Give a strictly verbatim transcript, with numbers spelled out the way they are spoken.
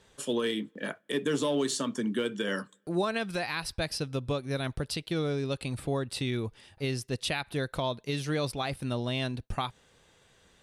hopefully it, there's always something good there. One of the aspects of the book that I'm particularly looking forward to is the chapter called Israel's Life in the Land, Prophet